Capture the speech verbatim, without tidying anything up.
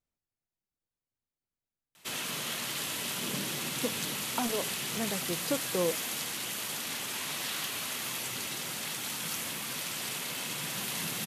そう、あの、なんだっけ、ちょっと、